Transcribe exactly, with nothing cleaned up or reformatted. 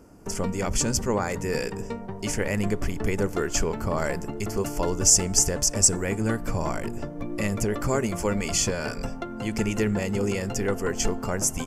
From the options provided, if you're adding a prepaid or virtual card, it will follow the same steps as a regular card. Enter card information. You can either manually enter your virtual card's